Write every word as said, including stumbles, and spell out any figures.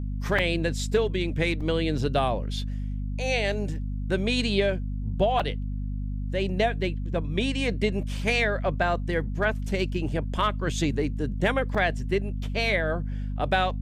crane that's still being paid millions of dollars. And the media bought it. They ne- they the media didn't care about their breathtaking hypocrisy. They the Democrats didn't care about